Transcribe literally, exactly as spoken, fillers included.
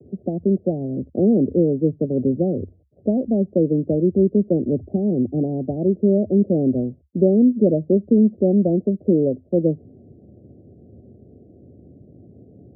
stopping flowers, and irresistible desserts. Start by saving thirty-three percent with Prime on all body care and candles. Then get a fifteen stem bunch of tulips for just